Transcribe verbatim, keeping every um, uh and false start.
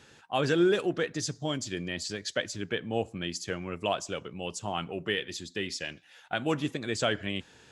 I was a little bit disappointed in this. I expected a bit more from these two and would have liked a little bit more time, albeit this was decent. Um, what do you think of this opening?